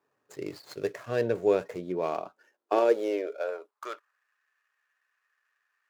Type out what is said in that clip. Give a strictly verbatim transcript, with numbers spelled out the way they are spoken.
So the kind of worker you are, are you a good